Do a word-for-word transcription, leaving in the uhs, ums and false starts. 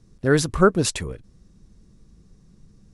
There is a purpose to it.